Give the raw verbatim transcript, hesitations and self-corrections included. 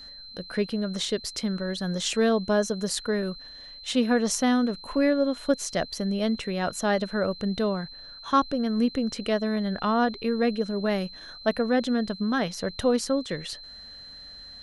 The creaking of the ship's timbers and the shrill buzz of the screw. She heard a sound of queer little footsteps in the entry outside of her open door, hopping and leaping together in an odd, irregular way, like a regiment of mice or toy soldiers.